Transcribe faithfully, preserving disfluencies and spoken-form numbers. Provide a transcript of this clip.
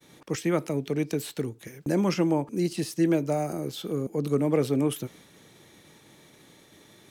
poštivati autoritet struke. Ne možemo ići s time da odgojno-obrazovne ustanove